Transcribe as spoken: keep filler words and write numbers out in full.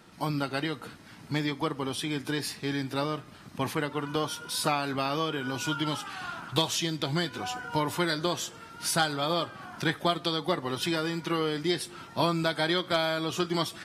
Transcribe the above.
Onda Carioca, medio cuerpo lo sigue el tres, el entrador, por fuera con dos, Salvador en los últimos doscientos metros, por fuera el dos, Salvador, tres cuartos de cuerpo, lo sigue adentro el diez, Onda Carioca en los últimos